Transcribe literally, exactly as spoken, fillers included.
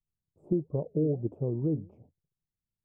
supraorbital ridge.